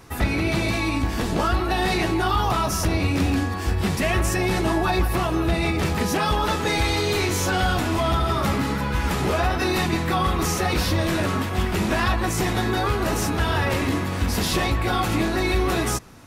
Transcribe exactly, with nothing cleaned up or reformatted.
One day you know I'll see you dancing away from me, 'cause I wanna be someone worthy of your conversation, in madness in the moonless night. So shake off your leeward.